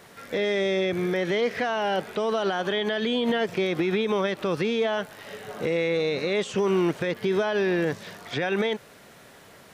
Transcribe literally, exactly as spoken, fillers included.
Eh, me deja toda la adrenalina que vivimos estos días. Eh, es un festival realmente